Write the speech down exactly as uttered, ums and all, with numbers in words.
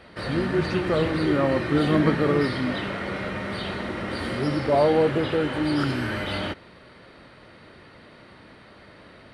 ही गोष्टी चालू ते बंद करायची गाव वाटत आहे की